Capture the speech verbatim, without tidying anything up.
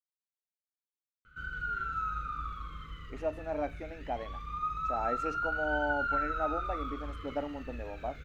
Eso hace una reacción en cadena. O sea, eso es como poner una bomba y empiezan a explotar un montón de bombas.